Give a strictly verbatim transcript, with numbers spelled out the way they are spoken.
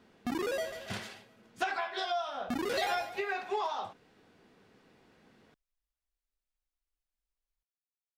Sag mal bitte! Ja, gib mir vor!